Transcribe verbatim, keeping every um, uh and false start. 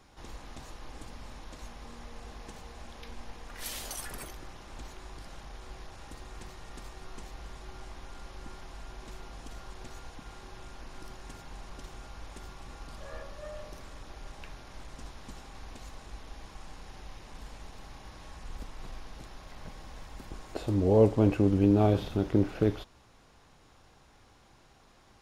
Some workbench would be nice, I can fix.